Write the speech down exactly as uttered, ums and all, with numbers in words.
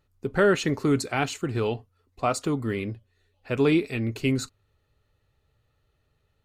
The parish includes Ashford Hill, Plaistow Green, Headley and Kings